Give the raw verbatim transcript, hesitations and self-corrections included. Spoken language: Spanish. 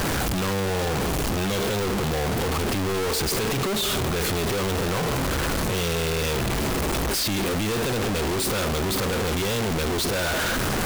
No, no tengo como objetivos estéticos, definitivamente no. Eh, sí, evidentemente me gusta, me gusta verme bien, me gusta